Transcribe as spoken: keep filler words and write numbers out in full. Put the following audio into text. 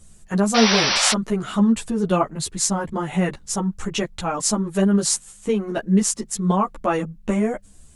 And as I went, something hummed through the darkness beside my head, some projectile, some venomous thing that missed its mark by a bare